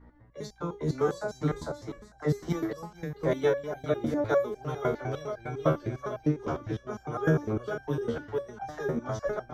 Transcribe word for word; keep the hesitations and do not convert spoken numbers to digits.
Esto es los así, los así. Es cierto que ahí había planificado una campaña bastante fuerte, antes más a la vez, no se puede, se puede hacer más acá.